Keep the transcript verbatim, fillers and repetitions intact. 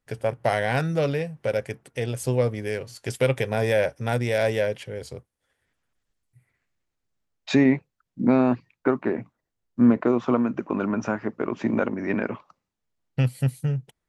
que estar pagándole para que él suba videos, que espero que nadie, nadie haya hecho eso. Sí, ah, creo que me quedo solamente con el mensaje, pero sin dar mi dinero.